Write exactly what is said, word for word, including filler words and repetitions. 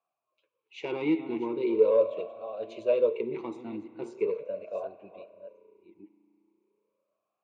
شرایط دوباره ایدئال شد. چیزهایی را که می‌خواستم پس گرفتند تا حدودی.